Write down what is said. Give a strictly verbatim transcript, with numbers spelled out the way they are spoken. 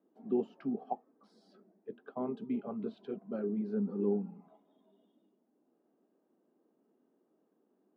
those two hawks, it can't be understood by reason alone.